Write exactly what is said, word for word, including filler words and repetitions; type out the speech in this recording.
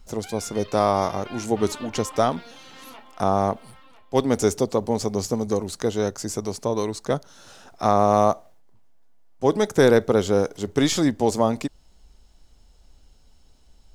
majstrovstvá sveta a už vôbec účasť tam. A poďme cez toto a potom sa dostaneme do Ruska, že ak si sa dostal do Ruska. A poďme k tej repre, že, že prišli pozvánky.